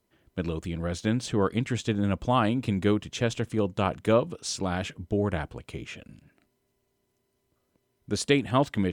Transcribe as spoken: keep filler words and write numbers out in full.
Midlothian residents who are interested in applying can go to chesterfield.gov slash board application. The State Health Commission